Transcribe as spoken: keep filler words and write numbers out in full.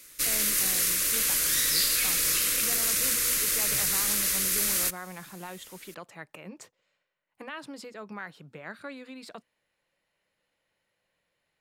En um, heel vaak is het niet van. Dus ik ben dan ook heel benieuwd of jij de ervaringen van de jongeren waar we naar gaan luisteren, of je dat herkent. En naast me zit ook Maartje Berger, juridisch adviseur.